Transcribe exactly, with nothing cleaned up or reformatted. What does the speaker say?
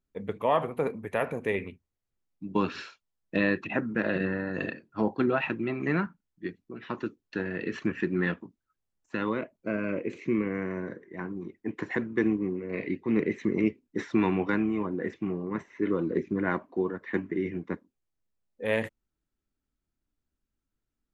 بالقواعد بتاعتها بتاعتها تاني. بص، آه تحب آه هو كل واحد مننا بيكون حاطط آه اسم في دماغه، سواء آه اسم آه يعني انت تحب ان آه، يكون الاسم ايه، اسم مغني ولا اسم ممثل ولا اسم لاعب كورة، تحب ايه انت؟ آه